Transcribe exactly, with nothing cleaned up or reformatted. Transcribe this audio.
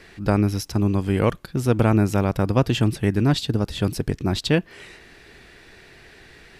Dane ze stanu Nowy Jork zebrane za lata dwa tysiące jedenaście do dwa tysiące piętnaście.